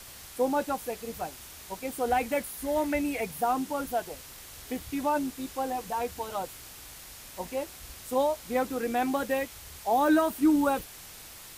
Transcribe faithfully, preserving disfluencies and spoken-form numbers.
so much of sacrifice. Okay, so like that, so many examples are there. fifty-one people have died for us. Okay, so we have to remember that all of you who have